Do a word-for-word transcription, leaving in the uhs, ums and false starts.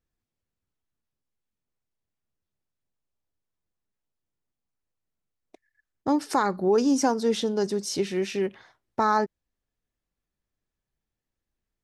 嗯，法国印象最深的就其实是巴黎。